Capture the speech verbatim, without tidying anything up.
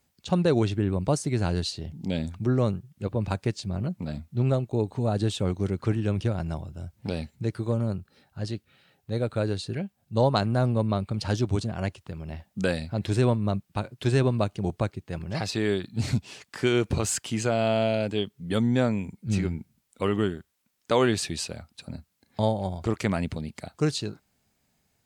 천백오십일 번 버스기사 아저씨. 네. 물론 몇 번 봤겠지만은 네. 눈 감고 그 아저씨 얼굴을 그리려면 기억 안 나거든. 네. 근데 그거는 아직 내가 그 아저씨를 너 만난 것만큼 자주 보진 않았기 때문에 네. 한 두세 번만 두세 번밖에 못 봤기 때문에 사실 그 버스 기사들 몇 명 지금 음. 얼굴 떠올릴 수 있어요. 저는 어, 어. 그렇게 많이 보니까. 그렇지.